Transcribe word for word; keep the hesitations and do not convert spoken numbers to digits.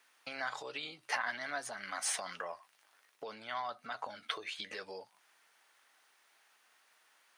می نخوری طعنه مزن مستان را، بنیاد مکن تو حیله و